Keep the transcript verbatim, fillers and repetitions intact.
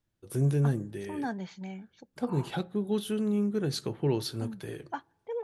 全然なあ、いんで、そうなんですね。そっ多分か。ひゃくごじゅうにんぐらいしかフォローしてなくうん。て、あ、でも